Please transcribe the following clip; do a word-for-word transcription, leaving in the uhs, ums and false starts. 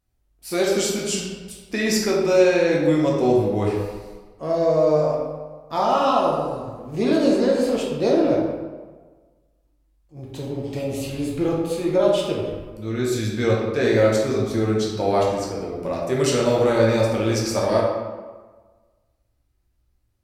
Сещаш ли, че те искат да е, го има този двубой? А, а Виле да излезе срещу Девиле? Те не си ли избират играчите? Дори си избират те играчите, съм сигурен, че това ще искат да го правят. Имаше едно време един австралийски сървър,